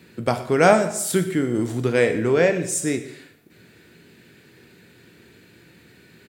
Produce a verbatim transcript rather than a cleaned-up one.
Barcola, ce que voudrait l'O L, c'est